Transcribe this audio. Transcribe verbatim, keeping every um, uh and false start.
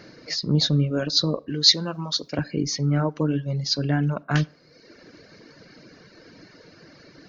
Miss Universo, lució un hermoso traje diseñado por el venezolano Ángel García.